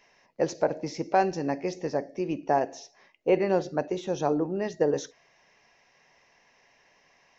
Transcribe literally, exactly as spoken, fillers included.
Els participants en aquestes activitats eren els mateixos alumnes de l'escola.